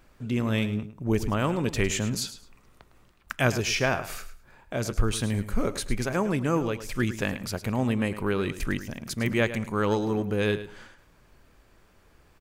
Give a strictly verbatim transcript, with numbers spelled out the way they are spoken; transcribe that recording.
dealing with my own limitations as a chef, as a person who cooks, because I only know like three things. I can only make really three things. Maybe I can grill a little bit.